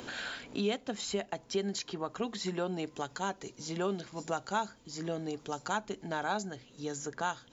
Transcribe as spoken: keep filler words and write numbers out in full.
И это все оттеночки вокруг, зеленые плакаты, зеленых в облаках, зеленые плакаты на разных языках.